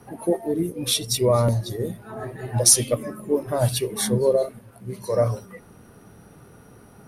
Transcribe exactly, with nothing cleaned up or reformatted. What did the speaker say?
kuko uri mushiki wanjye. ndaseka kuko ntacyo ushobora kubikoraho